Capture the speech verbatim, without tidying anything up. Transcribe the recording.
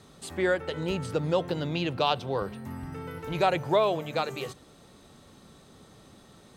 spirit that needs the milk and the meat of God's word. And you got to grow and you got to be a